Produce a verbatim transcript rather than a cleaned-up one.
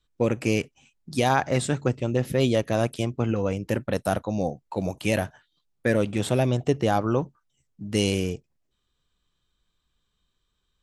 porque ya eso es cuestión de fe y ya cada quien pues lo va a interpretar como, como quiera. Pero yo solamente te hablo de